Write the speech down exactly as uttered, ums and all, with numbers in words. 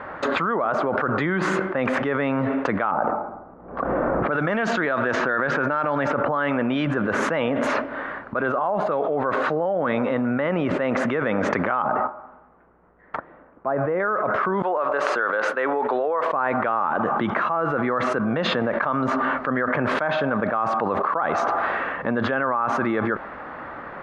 through us will produce thanksgiving to God. For the ministry of this service is not only supplying the needs of the saints, but is also overflowing in many thanksgivings to God. By their approval of this service, they will glorify God because of your submission that comes from your confession of the gospel of Christ and the generosity of your